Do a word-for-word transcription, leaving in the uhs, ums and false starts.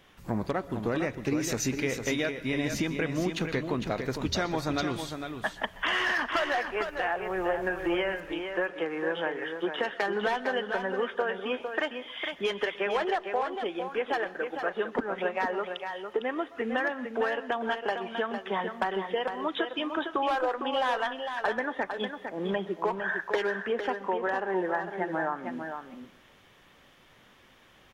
promotora cultural y actriz, así que ella tiene siempre mucho que contar. Te escuchamos, Ana Luz. Hola, ¿qué tal? Muy buenos días, Víctor, queridos radioescuchas, saludándoles con el gusto de siempre. Y entre que huele a ponche y empieza la preocupación por los regalos, tenemos primero en puerta una tradición que al parecer mucho tiempo estuvo adormilada, al menos aquí en México, pero empieza a cobrar relevancia nuevamente.